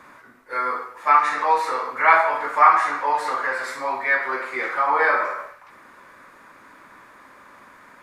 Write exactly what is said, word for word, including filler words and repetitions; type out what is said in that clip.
uh, function also, graph of the function also has a small gap like here. However,